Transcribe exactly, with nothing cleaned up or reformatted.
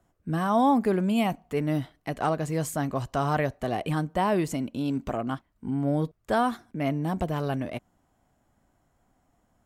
Mä oon kyllä miettinyt, että alkaisin jossain kohtaa harjoittelemaan ihan täysin improna, mutta mennäänpä tällä nyt.